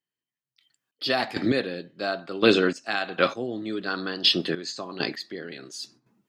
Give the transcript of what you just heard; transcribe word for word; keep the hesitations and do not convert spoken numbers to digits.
Jack admitted that the lizards added a whole new dimension to his sauna experience.